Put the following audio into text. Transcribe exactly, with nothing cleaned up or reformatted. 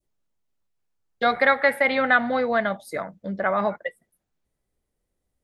Yo creo que sería una muy buena opción, un trabajo presencial.